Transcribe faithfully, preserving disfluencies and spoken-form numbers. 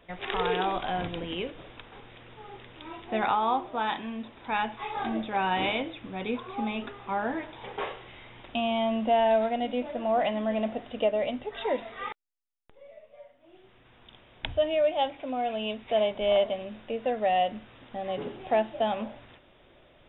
a pile of leaves. They're all flattened, pressed, and dried, ready to make art. And uh, we're going to do some more, and then we're going to put together in pictures. So here we have some more leaves that I did, and these are red, and I just pressed them